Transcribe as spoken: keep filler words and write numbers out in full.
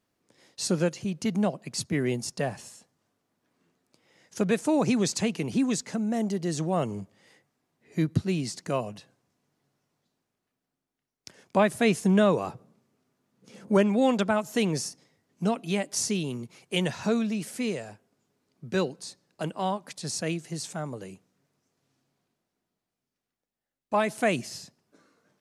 so that he did not experience death. For before he was taken, he was commended as one who pleased God. By faith, Noah, when warned about things not yet seen, in holy fear, built an ark to save his family. By faith,